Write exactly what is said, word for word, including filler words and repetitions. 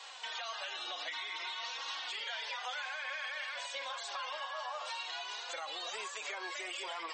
Τραγουδήθηκαν και έγιναν